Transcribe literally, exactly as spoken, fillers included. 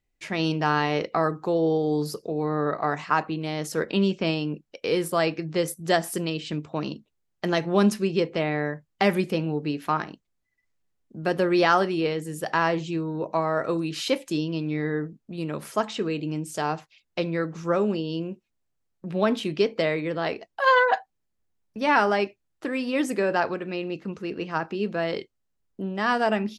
trained that our goals or our happiness or anything is like this destination point. And like, once we get there, everything will be fine. But the reality is, is as you are always shifting and you're, you know, fluctuating and stuff, and you're growing, once you get there, you're like, ah, yeah, like three years ago, that would have made me completely happy. But now that I'm